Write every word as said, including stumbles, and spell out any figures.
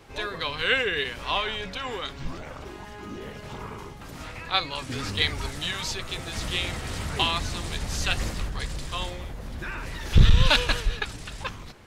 There we go. Hey, how you doing? I love this game. The music in this game is awesome. It sets the right tone.